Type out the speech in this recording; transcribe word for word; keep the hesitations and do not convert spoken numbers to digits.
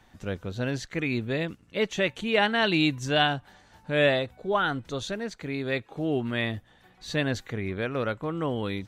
Cosa ne scrive, e c'è chi analizza eh, quanto se ne scrive e come se ne scrive. Allora con noi